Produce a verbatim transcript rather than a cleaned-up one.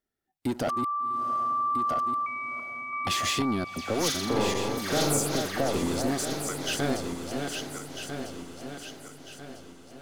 Итак, итак, ощущение того, что каждый из нас совершает